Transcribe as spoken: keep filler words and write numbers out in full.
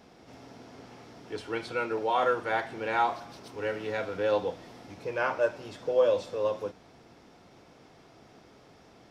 Just rinse it under water, vacuum it out, whatever you have available. You cannot let these coils fill up with